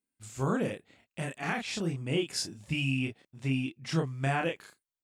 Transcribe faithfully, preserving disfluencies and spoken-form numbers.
subvert it and actually makes the the dramatic